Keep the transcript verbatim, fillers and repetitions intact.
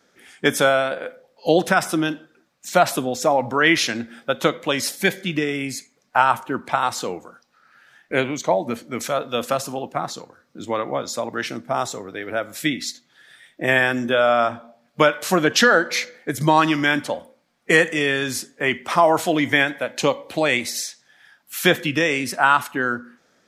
It's a Old Testament festival celebration that took place fifty days after Passover. It was called the, the, the Festival of Passover, is what it was, celebration of Passover. They would have a feast. And uh, but for the church, it's monumental. It is a powerful event that took place fifty days after